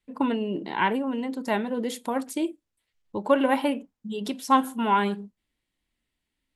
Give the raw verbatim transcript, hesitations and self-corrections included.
عليكم ان عليهم ان انتوا تعملوا ديش بارتي، وكل واحد يجيب صنف معين.